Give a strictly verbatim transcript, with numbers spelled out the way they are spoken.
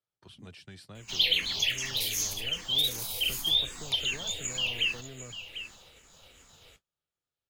Ночные снайперы. Не, не, не, вот с таким подходом согласен, но помимо